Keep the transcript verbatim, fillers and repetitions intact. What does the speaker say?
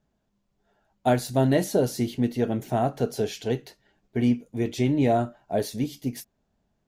Als Vanessa sich mit ihrem Vater zerstritt, blieb Virginia als wichtigste